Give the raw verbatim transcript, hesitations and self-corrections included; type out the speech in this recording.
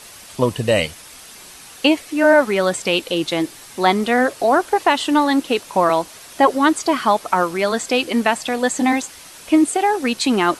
Flow today. If you're a real estate agent, lender, or professional in Cape Coral that wants to help our real estate investor listeners, consider reaching out